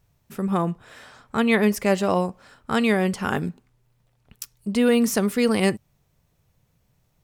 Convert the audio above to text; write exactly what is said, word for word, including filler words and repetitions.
from home on your own schedule, on your own time, doing some freelance